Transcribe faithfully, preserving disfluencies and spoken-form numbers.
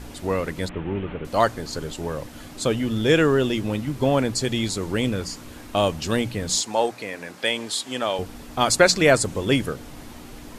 this world, against the rulers of the darkness of this world. So you literally, when you going into these arenas of drinking, smoking, and things, you know, uh, especially as a believer,